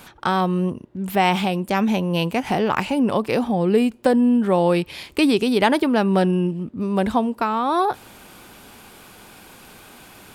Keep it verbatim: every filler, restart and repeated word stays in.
um, và hàng trăm hàng ngàn các thể loại khác nữa, kiểu hồ ly tinh rồi cái gì cái gì đó. Nói chung là mình mình không có